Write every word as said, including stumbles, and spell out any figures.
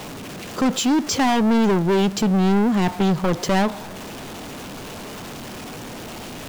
Could you tell me the way to New Happy Hotel?